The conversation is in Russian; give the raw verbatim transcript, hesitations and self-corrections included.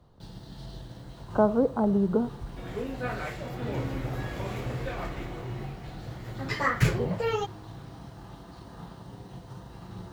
скажи алиго.